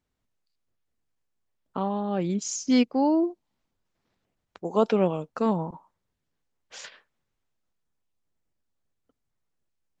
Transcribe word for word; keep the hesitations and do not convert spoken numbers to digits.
아, 이씨고, 뭐가 들어갈까?